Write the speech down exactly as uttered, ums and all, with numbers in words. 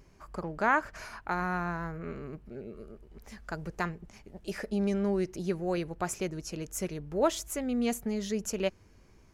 кругах, а, как бы там их именуют, его, его последователи, цаrebожцами местные жители.